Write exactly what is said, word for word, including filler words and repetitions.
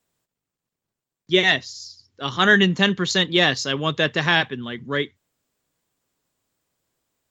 Yes, one hundred ten percent yes. I want that to happen, like, right